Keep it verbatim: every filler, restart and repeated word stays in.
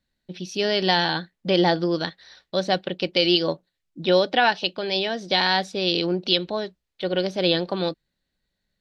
beneficio de la, de la duda. O sea, porque te digo, yo trabajé con ellos ya hace un tiempo, yo creo que serían como